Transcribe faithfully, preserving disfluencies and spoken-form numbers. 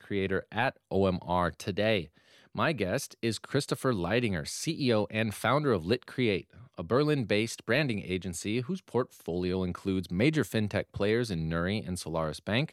creator at O M R Today. My guest is Christopher Leidinger, C E O and founder of Lit Create, a Berlin-based branding agency whose portfolio includes major fintech players in Nuri and Solaris Bank,